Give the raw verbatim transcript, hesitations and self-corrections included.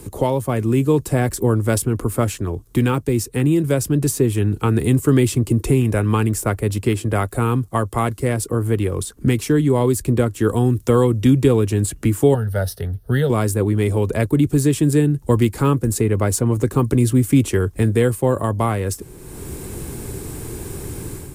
a qualified legal, tax, or investment professional. Do not base any investment decision on the information contained on mining stock education dot com, our podcasts, or videos. Make sure you always conduct your own thorough due diligence before investing. Realize that we may hold equity positions in or be compensated by some of the companies we feature and therefore are biased.